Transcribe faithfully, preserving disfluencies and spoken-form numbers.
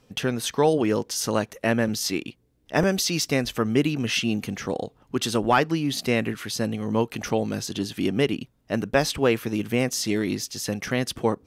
and turn the scroll wheel to select M M C. M M C stands for MIDI Machine Control, which is a widely used standard for sending remote control messages via MIDI, and the best way for the Advanced series to send transport